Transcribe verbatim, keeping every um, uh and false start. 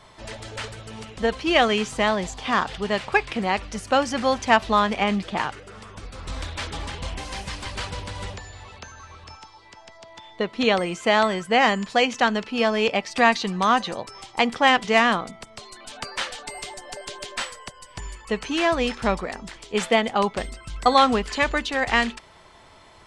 The P L E cell is capped with a Quick Connect disposable Teflon end cap. The P L E cell is then placed on the P L E extraction module and clamped down. The P L E program is then opened, along with temperature and